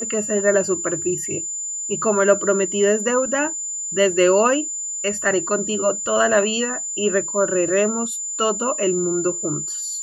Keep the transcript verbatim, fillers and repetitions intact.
que salir a la superficie. Y como lo prometido es deuda, desde hoy estaré contigo toda la vida y recorreremos todo el mundo juntos.